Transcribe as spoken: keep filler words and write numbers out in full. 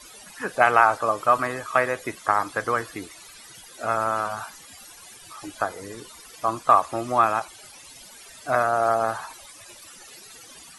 ดาราเราก็ไม่ค่อยได้ติดตามจะด้วยสิเอ่อสงสัยต้องตอบมั่วๆละเอ่อ